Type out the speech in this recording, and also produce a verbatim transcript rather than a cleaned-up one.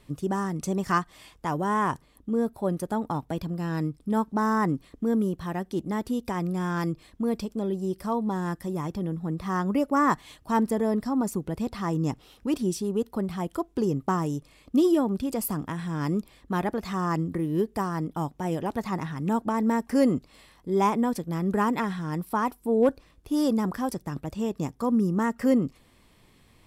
ที่บ้านใช่ไหมคะแต่ว่าเมื่อคนจะต้องออกไปทำงานนอกบ้านเมื่อมีภารกิจหน้าที่การงานเมื่อเทคโนโลยีเข้ามาขยายถนนหนทางเรียกว่าความเจริญเข้ามาสู่ประเทศไทยเนี่ยวิถีชีวิตคนไทยก็เปลี่ยนไปนิยมที่จะสั่งอาหารมารับประทานหรือการออกไปรับประทานอาหารนอกบ้านมากขึ้นและนอกจากนั้นร้านอาหารฟาสต์ฟู้ดที่นำเข้าจากต่างประเทศเนี่ยก็มีมากขึ้น